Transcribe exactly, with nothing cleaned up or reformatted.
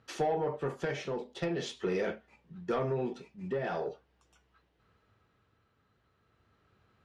Former professional tennis player Donald Dell.